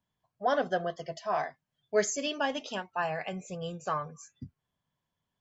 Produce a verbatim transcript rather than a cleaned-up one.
one of them with a guitar, were sitting by the campfire and singing songs.